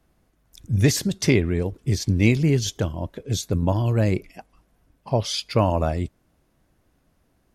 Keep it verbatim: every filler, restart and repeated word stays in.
This material is nearly as dark as the Mare Australe.